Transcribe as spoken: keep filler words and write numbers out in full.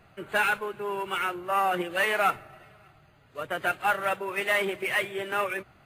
تعبدوا مع الله غيره وتتقربوا إليه بأي نوع